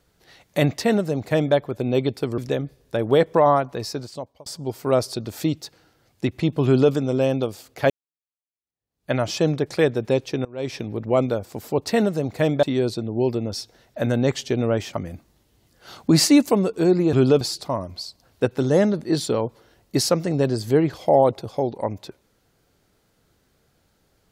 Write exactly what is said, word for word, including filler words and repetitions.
And ten of them came back with a negative of them. They wept-eyed. They said, it's not possible for us to defeat the people who live in the land of Canaan. And Hashem declared that that generation would wander. For, for ten of them came back years in the wilderness, and the next generation come in. We see from the earlier who lives times that the land of Israel is something that is very hard to hold on to.